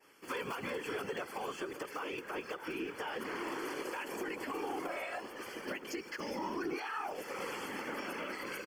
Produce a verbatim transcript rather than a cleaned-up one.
The manager of the deposit to Paris, Captain. That's pretty cool, man. Pretty cool, yeah.